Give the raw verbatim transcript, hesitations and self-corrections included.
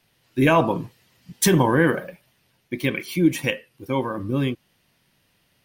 The album "T'Innamorerai" became a huge hit with over a million.